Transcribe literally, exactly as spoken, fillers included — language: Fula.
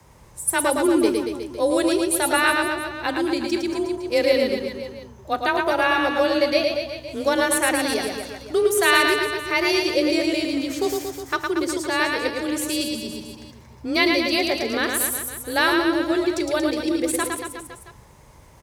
sababunde o woni sababu adude dippu e rendu o tawtorama golle ɗe gona sariya ɗum saabi hareji e nder leydi ndi fof hakkude sukaɓe e policier ji ñande jeetati mars laamu ngu holliti wonde yimɓe sappo